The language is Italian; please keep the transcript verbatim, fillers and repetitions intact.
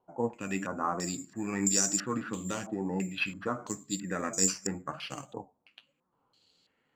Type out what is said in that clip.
Raccolta dei cadaveri furono inviati solo i soldati e i medici già colpiti dalla peste in passato.